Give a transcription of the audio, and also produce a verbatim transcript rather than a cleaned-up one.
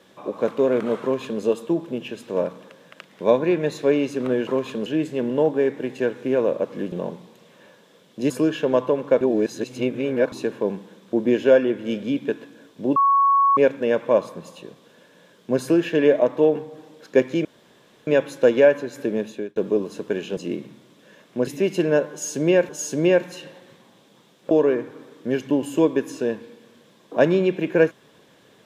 у которой мы просим заступничества, во время своей земной просим жизни многое претерпела от людей. Здесь слышим о том, как Иосиф с Иосифом убежали в Египет, будучи смертной опасностью. Мы слышали о том, с какими обстоятельствами все это было сопряжено. Мы действительно смерть, смерть, споры, междоусобицы, они не прекратились.